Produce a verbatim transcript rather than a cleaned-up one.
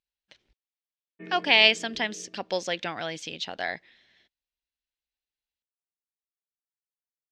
Okay, sometimes couples like don't really see each other.